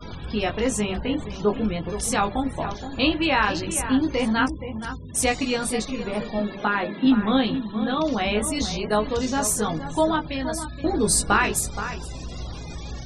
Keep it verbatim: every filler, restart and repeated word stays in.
que apresentem documento oficial com foto. Em viagens internacionais, se a criança estiver com pai e mãe, não é exigida autorização. Com apenas um dos pais,